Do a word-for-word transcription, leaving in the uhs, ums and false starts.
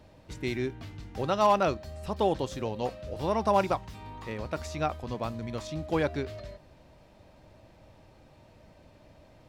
している女川ナウ佐藤敏郎の大人のたまり場、えー、私がこの番組の進行役